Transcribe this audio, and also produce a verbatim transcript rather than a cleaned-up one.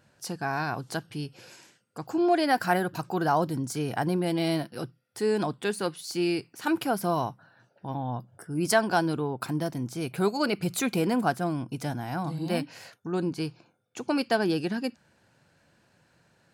제가 어차피 그러니까 콧물이나 가래로 밖으로 나오든지 아니면은 여튼 어쩔 수 없이 삼켜서 어, 그 위장관으로 간다든지 결국은 배출되는 과정이잖아요. 네. 근데 물론 이제 조금 있다가 얘기를 하겠